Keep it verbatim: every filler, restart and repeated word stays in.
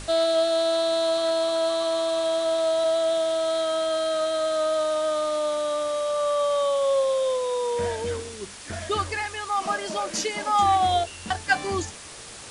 do Grêmio Novo Horizontino. Marca dos